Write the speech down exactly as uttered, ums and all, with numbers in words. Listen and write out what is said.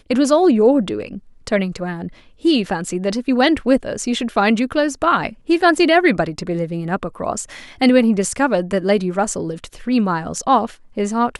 It was all your doing." Turning to Anne, "He fancied that if you went with us he should find you close by. He fancied everybody to be living in Uppercross, and when he discovered that Lady Russell lived three miles off, his heart